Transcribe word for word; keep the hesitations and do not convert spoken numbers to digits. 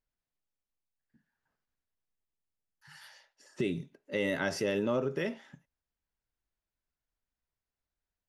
Sí, eh, hacia el norte